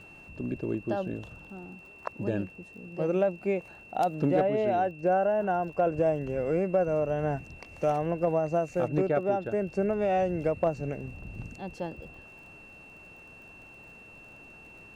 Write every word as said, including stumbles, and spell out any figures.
तुम भी तो वही पूछ रही हो। हाँ, देन मतलब कि अब जाए आज जा रहा है ना, हम कल जाएंगे, वही बात हो रहा है ना। तो हम लोग का भाषा से दूर तो आप तीन सुनो में आएंगे, गप्पा सुनेंगे। अच्छा